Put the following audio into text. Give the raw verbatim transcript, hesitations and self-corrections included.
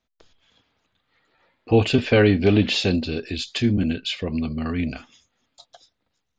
Portaferry village centre is two minutes from the marina.